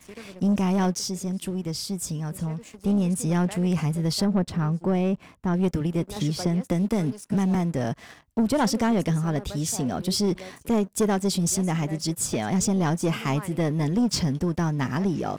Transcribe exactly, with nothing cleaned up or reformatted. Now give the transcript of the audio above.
应该要事先注意的事情哦，从低年级要注意孩子的生活常规，到阅读力的提升等等，慢慢的。我觉得老师刚刚有一个很好的提醒哦，就是在接到这群新的孩子之前哦，要先了解孩子的能力程度到哪里哦。